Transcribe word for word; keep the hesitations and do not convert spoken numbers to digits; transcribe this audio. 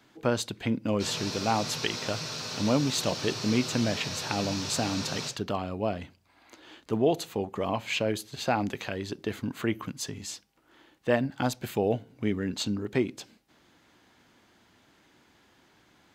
burst of pink noise through the loudspeaker, and when we stop it, the meter measures how long the sound takes to die away. The waterfall graph shows the sound decays at different frequencies. Then, as before, we rinse and repeat.